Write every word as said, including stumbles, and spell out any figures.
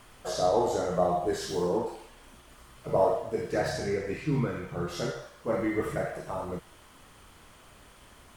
ourselves and about this world, about the destiny of the human person when we reflect upon the